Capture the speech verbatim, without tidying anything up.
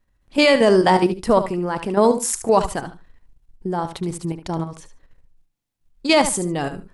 "Hear the laddie talking like an old squatter," laughed Mister MacDonald. "Yes and no.